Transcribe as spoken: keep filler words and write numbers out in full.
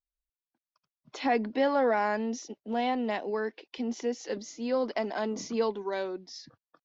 Tagbilaran's land network consists of sealed and unsealed roads.